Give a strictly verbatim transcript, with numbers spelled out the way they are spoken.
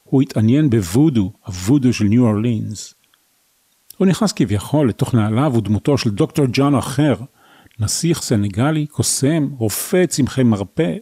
הוא התעניין בוודו, הוודו של ניו אורלינס. הוא נכנס כביכול לתוך נעליו ודמותו של דוקטור ג'ון אחר, נסיך סנגלי, קוסם, רופא צמחי מרפא,